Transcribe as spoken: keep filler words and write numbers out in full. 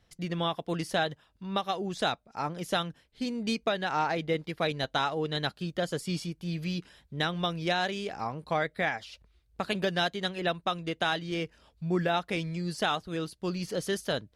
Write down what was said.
din ng mga kapulisan makausap ang isang hindi pa na-identify na tao na nakita sa C C T V nang mangyari ang car crash. Pakinggan natin ang ilang pang detalye mula kay New South Wales Police Assistant